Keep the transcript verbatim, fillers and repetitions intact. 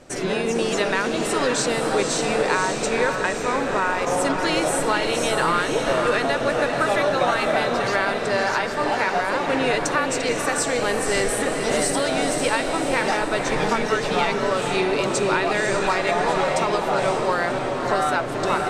You need a mounting solution which you add to your iPhone by simply sliding it on. You end up with a perfect alignment around the iPhone camera. When you attach the accessory lenses, you still use the iPhone camera, but you convert the angle of view into either a wide angle telephoto or a close-up photography.